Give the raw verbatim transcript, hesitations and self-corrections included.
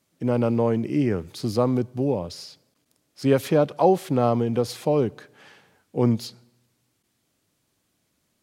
in einer neuen Ehe, zusammen mit Boas. Sie erfährt Aufnahme in das Volk und